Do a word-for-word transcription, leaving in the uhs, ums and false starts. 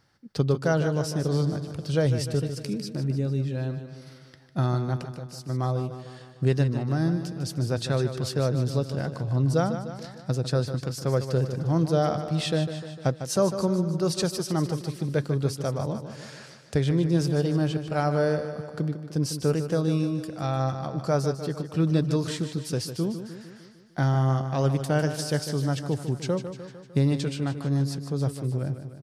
to dokáže vlastne rozoznať. Pretože aj historicky sme videli, že uh, napríklad sme mali v jeden moment, sme začali posielať newsletter ako Honza a začali sme predstavovať, kto je ten Honza a píše a celkom dosť často sa nám to v tých feedbackoch dostávalo. Takže my dnes veríme, že práve ako keby ten storytelling a, a ukázať ako kľudne dlhšiu tú cestu, a, ale vytvárať vzťah so značkou Foodshop je niečo, čo nakoniec ako zafunguje.